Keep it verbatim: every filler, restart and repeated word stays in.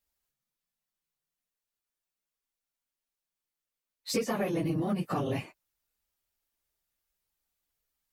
Sisarelleni Monikalle.